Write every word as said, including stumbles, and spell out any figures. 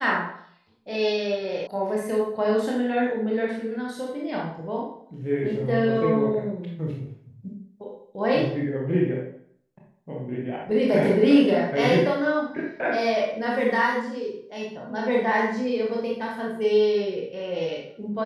Tá, eh, qual vai ser o qual é o seu melhor o melhor filme na sua opinião, tá bom? Veja, não tô sem boca. Então o oi? Diga, obriga. Obrigado. Bri vai ter briga? Vai É, então não, eh, na verdade é então, na verdade eu vou tentar fazer, eh, um